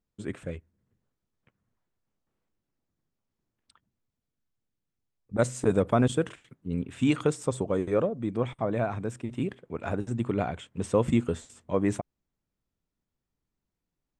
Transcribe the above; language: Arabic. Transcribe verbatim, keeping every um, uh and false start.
جزء كفايه. بس ذا بانشر يعني في قصه صغيره بيدور حواليها احداث كتير، والاحداث دي كلها اكشن، بس هو في قصه، هو بيسعى.